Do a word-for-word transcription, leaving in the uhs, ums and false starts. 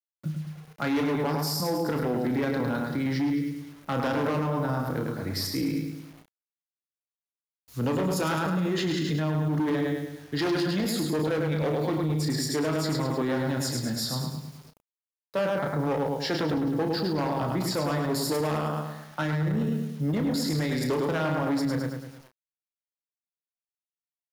a jeho vlastnou krvou vyliatou na kríži a darovanou nám v Eucharistii. V Novom zákone Ježiš inauguruje, že už nie sú potrební obchodníci s telacím alebo jahňacím mesom. Tak, ako ho všetko počúval a vycel na jeho slová, aj my nemusíme ísť do chrámu, aby sme